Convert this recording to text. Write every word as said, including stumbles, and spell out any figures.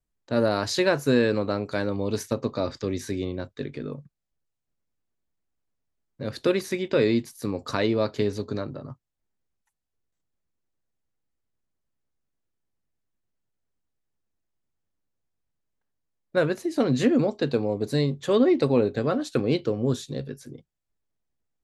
ただ、しがつの段階のモルスタとかは太りすぎになってるけど、太りすぎとは言いつつも買いは継続なんだな。だから別にそのじゅう持ってても別にちょうどいいところで手放してもいいと思うしね、別に。